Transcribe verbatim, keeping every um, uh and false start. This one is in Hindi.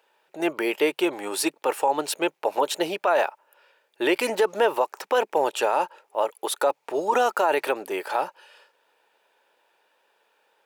अपने बेटे के म्यूजिक परफॉर्मेंस में पहुंच नहीं पाया, लेकिन जब मैं वक्त पर पहुंचा और उसका पूरा कार्यक्रम देखा